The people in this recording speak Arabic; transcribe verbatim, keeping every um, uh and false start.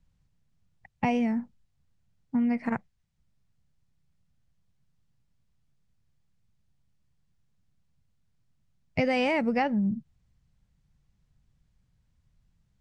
ايوه، عندك حق. ايه ده، يا بجد؟